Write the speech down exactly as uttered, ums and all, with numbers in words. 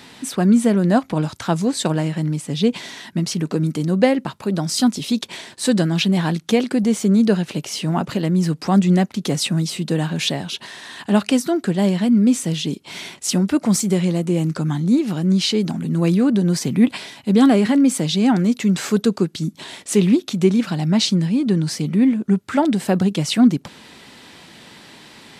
soient mis à l'honneur pour leurs travaux sur l'A R N messager, même si le comité Nobel, par prudence scientifique, se donne en général quelques décennies de réflexion après la mise au point d'une application issue de la recherche. Alors qu'est-ce donc que l'A R N messager ? Si on peut considérer l'A D N comme un livre niché dans le noyau de nos cellules, eh bien l'A R N messager en est une photocopie. C'est lui qui délivre à la machinerie de nos cellules le plan de fabrication des